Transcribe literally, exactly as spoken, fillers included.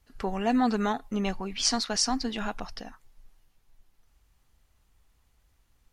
Pour l'amendement numéro huit cent soixante du rapporteur.